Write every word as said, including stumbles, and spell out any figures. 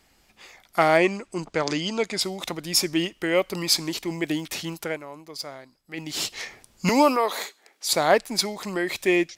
ein und Berliner gesucht, aber diese Wörter müssen nicht unbedingt hintereinander sein. Wenn ich nur noch Seiten suchen möchte,